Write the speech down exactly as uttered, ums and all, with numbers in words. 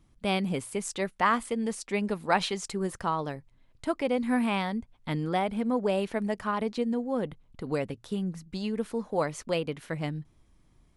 Then his sister fastened the string of rushes to his collar, took it in her hand, and led him away from the cottage in the wood to where the king's beautiful horse waited for him.